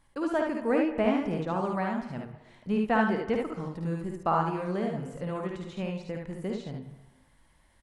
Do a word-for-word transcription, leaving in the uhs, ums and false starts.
It was like a great bandage all around him, and he found it difficult to move his body or limbs in order to change their position.